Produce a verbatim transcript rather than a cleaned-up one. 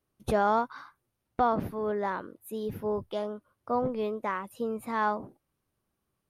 咗薄扶林置富徑公園打韆鞦